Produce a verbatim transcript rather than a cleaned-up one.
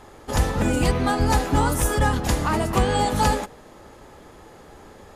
يضمن لك نصرة على كل